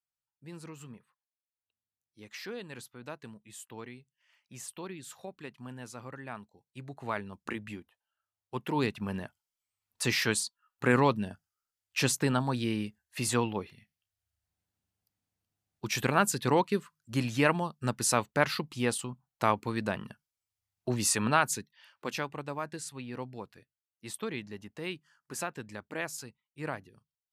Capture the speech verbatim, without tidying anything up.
Він зрозумів. Якщо я не розповідатиму історії, історії схоплять мене за горлянку і буквально приб'ють, отруять мене. Це щось природне, частина моєї фізіології. У чотирнадцять років Гільєрмо написав першу п'єсу та оповідання. У вісімнадцять почав продавати свої роботи, історії для дітей, писати для преси і радіо.